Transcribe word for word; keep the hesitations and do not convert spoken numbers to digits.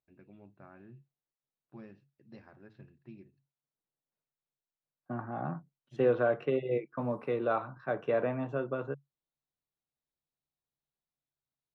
como tal, pues dejar de sentir. Ajá. Sí, o sea Entonces, que como que la hackear en esas bases.